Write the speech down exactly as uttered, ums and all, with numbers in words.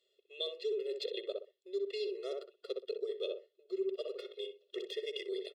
ꯃꯥꯡꯖꯧꯅꯅ ꯆꯠꯂꯤꯕ ꯅꯨꯄꯤ ꯉꯥꯛ ꯈꯛꯇ ꯑꯣꯏꯕ ꯒ꯭ꯔꯨꯞ ꯑꯃꯈꯛꯅꯤ ꯄ꯭ꯔꯤꯊꯤꯕꯤꯒꯤ ꯑꯣꯏꯅ